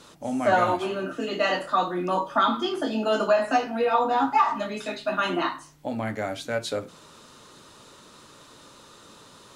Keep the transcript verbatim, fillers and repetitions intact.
Oh my so gosh. We've included that. It's called remote prompting, so you can go to the website and read all about that and the research behind that. Oh my gosh, that's a